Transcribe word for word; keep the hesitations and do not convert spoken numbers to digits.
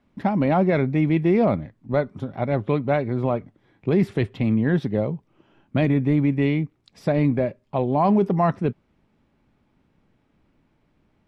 Try me, I got a D V D on it. But I'd have to look back. It was like at least fifteen years ago. Made a D V D saying that along with the Mark of the